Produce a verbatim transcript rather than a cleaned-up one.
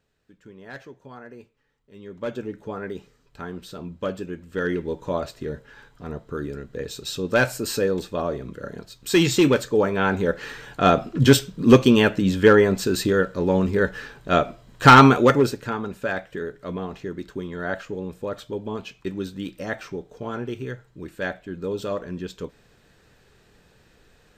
between the actual quantity and your budgeted quantity times some budgeted variable cost here on a per unit basis. So that's the sales volume variance. So you see what's going on here. Uh, just looking at these variances here alone here, uh, common, what was the common factor amount here between your actual and flexible bunch? It was the actual quantity here. We factored those out and just took